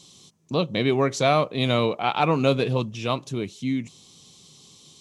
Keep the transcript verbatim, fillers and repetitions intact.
look, maybe it works out. You know, I, I don't know that he'll jump to a huge